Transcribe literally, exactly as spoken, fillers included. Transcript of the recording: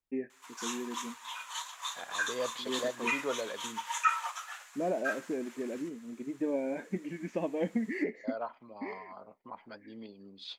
هي كبيرة جدا. عادية بشكلها الجديد ولا القديم؟ لا لا القديم، الجديد ده الجديد دي صعب قوي. يا رحمة رحمة أحمد دي مش